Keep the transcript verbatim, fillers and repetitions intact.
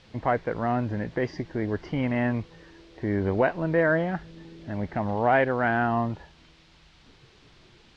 pipe that runs, and it basically, we're teeing in to the wetland area, and we come right around